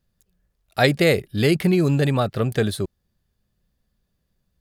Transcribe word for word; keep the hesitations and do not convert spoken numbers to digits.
అయితే లేఖిని ఉందని మాత్రం తెలుసు.